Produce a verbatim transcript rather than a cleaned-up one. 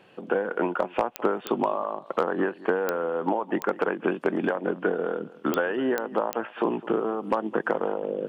de încasat. Suma este modică, treizeci de milioane de lei, dar sunt bani pe care